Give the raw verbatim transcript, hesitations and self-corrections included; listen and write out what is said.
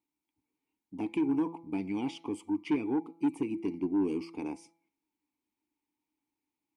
Dakigunok baino askoz gutxiagok hitz egiten dugu euskaraz.